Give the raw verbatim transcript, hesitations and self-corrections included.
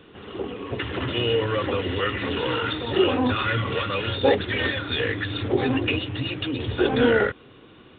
More of the workforce. One time one oh six point six with A T Tool Center.